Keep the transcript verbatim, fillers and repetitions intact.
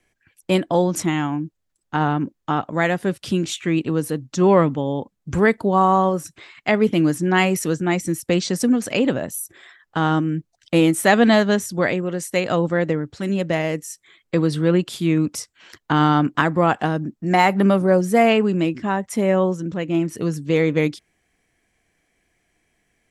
in Old Town, um, uh, right off of King Street. It was adorable. Brick walls. Everything was nice. It was nice and spacious. And it was eight of us. Um, and seven of us were able to stay over. There were plenty of beds. It was really cute. Um, I brought a magnum of rosé. We made cocktails and play games. It was very, very cute.